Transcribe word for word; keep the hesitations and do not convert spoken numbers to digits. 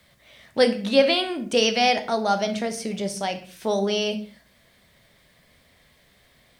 Like, giving David a love interest who just, like, fully